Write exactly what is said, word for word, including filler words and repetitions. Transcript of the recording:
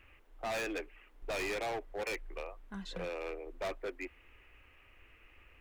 ca elev, dar era o poreclă uh, dată din